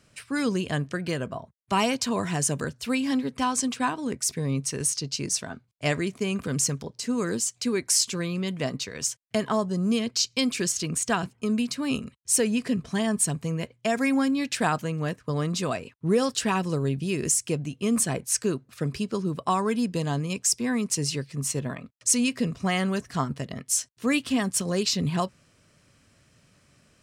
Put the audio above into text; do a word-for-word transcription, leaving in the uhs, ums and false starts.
Truly unforgettable. Viator has over three hundred thousand travel experiences to choose from. Everything from simple tours to extreme adventures and all the niche, interesting stuff in between. So you can plan something that everyone you're traveling with will enjoy. Real traveler reviews give the inside scoop from people who've already been on the experiences you're considering. So you can plan with confidence. Free cancellation help.